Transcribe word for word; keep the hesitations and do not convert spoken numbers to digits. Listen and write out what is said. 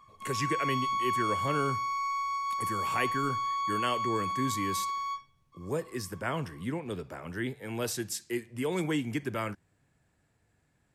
because you could, I mean, if you're a hunter, if you're a hiker, you're an outdoor enthusiast, what is the boundary? You don't know the boundary unless it's, it, the only way you can get the boundary